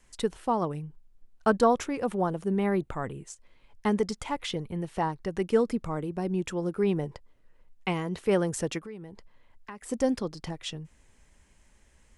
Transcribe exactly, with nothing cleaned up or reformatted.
to the following: adultery of one of the married parties, and the detection in the fact of the guilty party by mutual agreement, and, failing such agreement, accidental detection.